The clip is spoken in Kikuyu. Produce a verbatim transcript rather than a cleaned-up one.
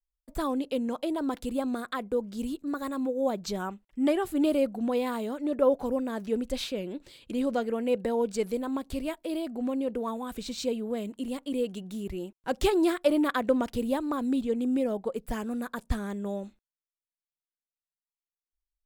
taũni ĩno ĩna makĩria ma andũ ngiri magana mũgwanja. Nairobi nĩ ĩrĩ ngumo yayo nĩ ũndũ wa gũkorwo na thiomi ta Sheng iria ihũthagĩrwo nĩ mbeũ njĩthĩ na makĩria ĩrĩ ngumo nĩ ũndũ wa wabici cia U N iria irĩ Gigiri. Kenya ĩrĩ na andũ makĩria ma milioni mĩrongo ĩtano na atano.